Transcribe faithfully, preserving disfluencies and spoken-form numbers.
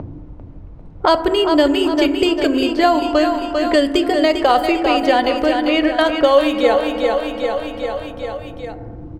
अपनी नवी चिट्टी कमीजा ऊपर गलती करना काफी पई जाने पर मेरे ना कोई गया।